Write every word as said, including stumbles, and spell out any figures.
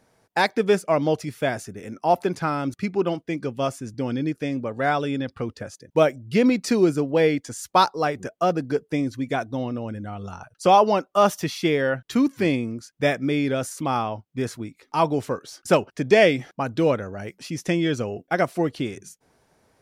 Activists are multifaceted, and oftentimes people don't think of us as doing anything but rallying and protesting. But Gimme Two is a way to spotlight the other good things we got going on in our lives. So I want us to share two things that made us smile this week. I'll go first. So today, my daughter, right, she's ten years old. I got four kids.